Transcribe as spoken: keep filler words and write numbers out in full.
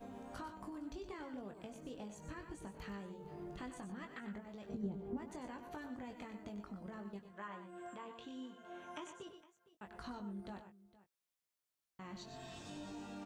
ขอบคุณที่ดาวน์โหลด เอส บี เอส ภาคภาษาไทยท่านสามารถอ่านรายละเอียดว่าจะรับฟังรายการเต็มของเราอย่างไรได้ที่ เอส บี เอส ดอท คอม ดอท สแลช